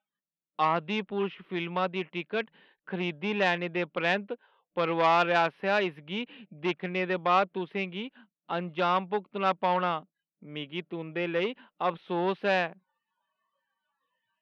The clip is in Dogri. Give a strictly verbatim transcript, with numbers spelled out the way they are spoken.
आदिपुरुष फिल्मा दी टिकट खरीदी लैने दे परैंत्त परोआर आसेआ इसगी दिक्खने दे बाद तुसें गी अंजाम भुगतना पौना। मिगी तुं'दे लेई अफसोस ऐ।